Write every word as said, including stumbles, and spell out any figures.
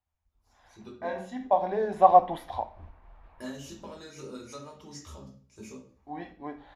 C'est de quoi? Ainsi parlait Zarathustra. Ainsi parlait Z- Zarathustra, c'est ça? Oui, oui.